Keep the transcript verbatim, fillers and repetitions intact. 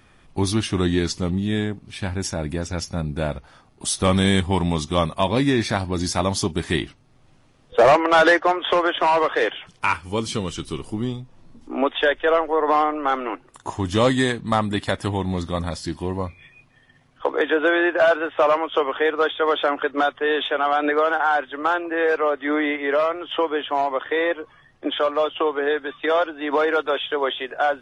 عضو شورای اسلامی شهر سرگز هستند در استان هرمزگان. آقای شهبازی سلام، صبح بخیر. سلام علیکم، صبح شما بخیر. احوال شما چطور؟ خوبی؟ متشکرم قربان، ممنون. کجای مملکت هرمزگان هستی قربان؟ خب اجازه بدید عرض سلام و صبح خیر داشته باشم خدمت شنوندگان ارجمند رادیوی ایران. صبح شما بخیر، انشالله صبح بسیار زیبایی را داشته باشید. از